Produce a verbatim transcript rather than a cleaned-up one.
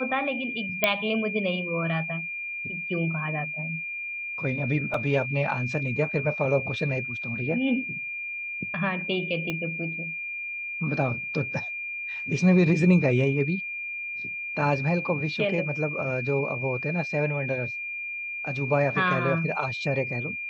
होता, लेकिन exactly exactly मुझे नहीं वो हो रहा था कि क्यों कहा जाता है। कोई नहीं, अभी अभी आपने आंसर नहीं दिया, फिर मैं फॉलो अप क्वेश्चन नहीं पूछता हूँ, ठीक है? हम्म, हाँ ठीक है ठीक है, पूछो। बताओ तो त- इसमें भी रीजनिंग का ही है ये भी। ताजमहल को विश्व के चलो। मतलब अ, जो वो होते हैं ना सेवन वंडर्स, अजूबा या फिर हाँ कह लो या फिर हाँ। आश्चर्य कह लो,